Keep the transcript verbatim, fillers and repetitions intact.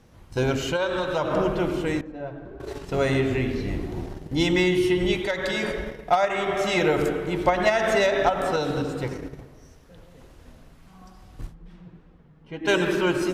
совершенно запутавшиеся в своей жизни, не имеющие никаких ориентиров и понятия о ценностях. четырнадцатого